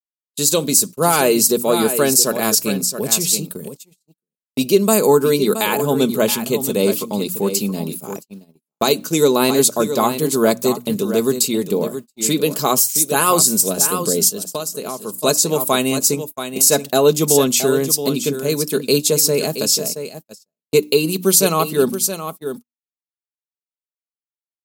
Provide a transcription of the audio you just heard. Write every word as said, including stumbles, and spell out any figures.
Just don't be surprised if all your friends start asking, what's your secret? Begin by ordering your at-home impression kit today for only fourteen ninety-five. Bite Clear liners are doctor-directed and delivered to your door. Treatment costs thousands less than braces. Plus, they offer flexible financing, accept eligible insurance, and you can pay with your H S A F S A. Get eighty percent off your